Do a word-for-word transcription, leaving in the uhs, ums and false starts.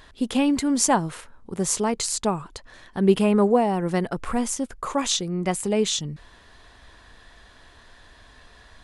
He came to himself with a slight start, and became aware of an oppressive, crushing desolation.